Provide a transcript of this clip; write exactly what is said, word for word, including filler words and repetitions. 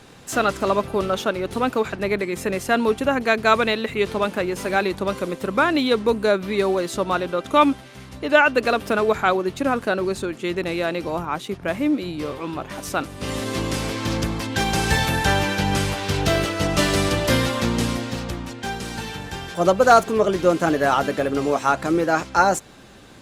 sanadka laba kun shan iyo toban waxaad naga dhageysanaysaan mawjadaha gaagaaban ee lix iyo toban iyo sagaal iyo toban mitirban iyo bogga v o a somali dot com idaacadda galabtana waxaa wada jir halkaan uga soo jeedinaya anigoo ah Caashi Ibraahim iyo Cumar Xasan. qodobada aad ku maqli doontaan idaacadda galabnimo waxaa ka mid ah aas